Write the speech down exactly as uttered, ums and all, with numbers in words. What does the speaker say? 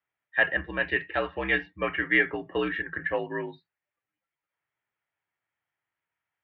had implemented California's motor vehicle pollution control rules.